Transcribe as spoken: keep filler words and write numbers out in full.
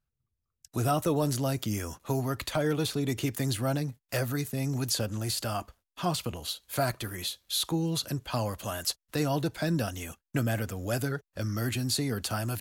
Without the ones like you, who work tirelessly to keep things running, everything would suddenly stop. Hospitals, factories, schools, and power plants, they all depend on you. No matter the weather, emergency, or time of